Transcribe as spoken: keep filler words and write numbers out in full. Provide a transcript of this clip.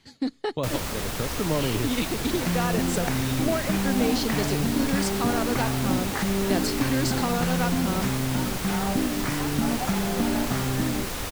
Well, for the testimony. you, you got it. So for more information, visit Hooters Colorado dot com. That's Hooters Colorado dot com.